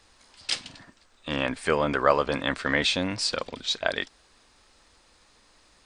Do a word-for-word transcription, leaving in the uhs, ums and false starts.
and fill in the relevant information. So we'll just add a